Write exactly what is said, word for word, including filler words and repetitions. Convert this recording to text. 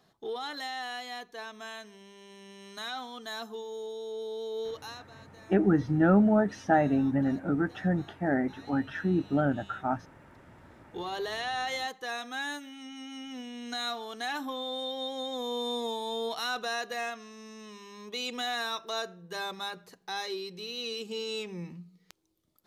It was no more exciting than an overturned carriage or a tree blown across. ولا يتمنونه أبدا بما قدمت أيديهم